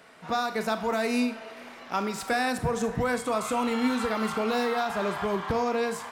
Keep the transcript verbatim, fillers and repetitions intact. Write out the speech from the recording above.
que está por ahí, a mis fans, por supuesto, a Sony Music, a mis colegas, a los productores.